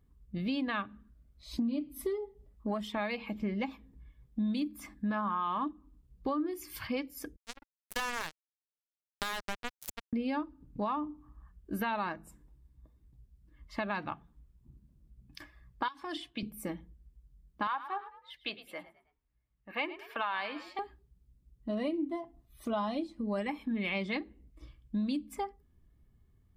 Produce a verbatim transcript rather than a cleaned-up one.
فينا شنيتزل هو شريحة اللحم ميت مع بومس فريتس وزرات شرادة. Tafelspitze Tafelspitze Rindfleisch Rindfleisch هو لحم العجل mit